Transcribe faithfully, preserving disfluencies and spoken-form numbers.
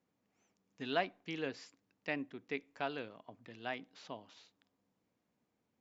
the light pillars tend to take colour of the light source